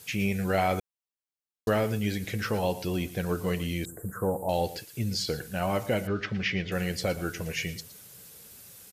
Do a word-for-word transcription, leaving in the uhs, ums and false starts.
gene rather, rather than using Control Alt Delete, then we're going to use Control Alt Insert. Now I've got virtual machines running inside virtual machines.